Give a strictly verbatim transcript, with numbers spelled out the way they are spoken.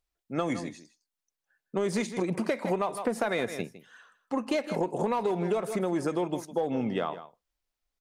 Não existe. Não existe. E porquê é que o Ronaldo... Se pensarem assim, porquê é que o Ronaldo é o melhor finalizador do futebol mundial?